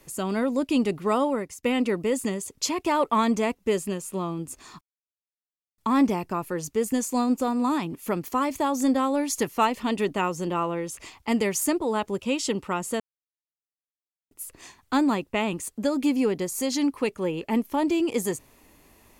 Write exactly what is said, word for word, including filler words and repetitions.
Owner looking to grow or expand your business? Check out OnDeck Business Loans. OnDeck offers business loans online from five thousand dollars to five hundred thousand dollars, and their simple application process. Unlike banks, they'll give you a decision quickly, and funding is a